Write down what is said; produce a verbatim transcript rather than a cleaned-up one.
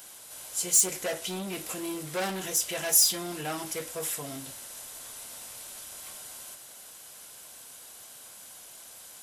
Cessez le tapping et prenez une bonne respiration lente et profonde.